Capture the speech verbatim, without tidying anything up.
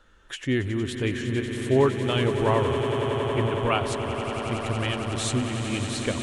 Next year he was stationed at Fort Niobrara in Nebraska in command of the Sioux Indian Scouts.